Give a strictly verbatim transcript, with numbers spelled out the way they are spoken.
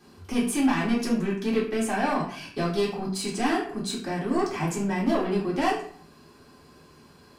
데친 마늘 쪽 물기를 빼서요. 여기에 고추장, 고춧가루, 다진 마늘, 올리고당,